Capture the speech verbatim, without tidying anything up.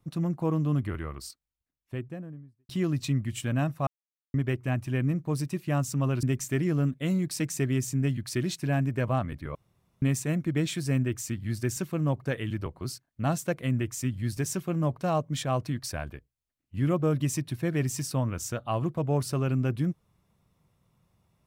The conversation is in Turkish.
momentumun korunduğunu görüyoruz. Fed'den önümüzdeki yıl için güçlenen faiz beklentilerinin pozitif yansımaları endeksleri yılın en yüksek seviyesinde yükseliş trendi devam ediyor. S and P beş yüz endeksi yüzde sıfır virgül elli dokuz, Nasdaq endeksi yüzde sıfır virgül altmış altı yükseldi. Euro bölgesi tüfe verisi sonrası Avrupa borsalarında dün